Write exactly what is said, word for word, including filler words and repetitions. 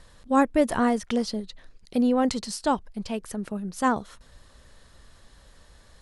Wartbird's eyes glittered, and he wanted to stop and take some for himself.